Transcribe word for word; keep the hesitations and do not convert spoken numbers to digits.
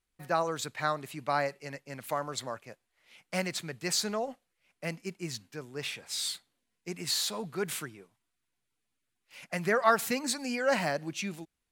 dollars a pound if you buy it in a, in a farmer's market. And it's medicinal and it is delicious. It is so good for you. And there are things in the year ahead which you've